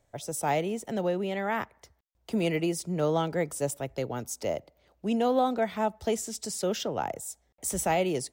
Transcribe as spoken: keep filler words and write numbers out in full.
our societies, and the way we interact. Communities no longer exist like they once did. We no longer have places to socialize. Society is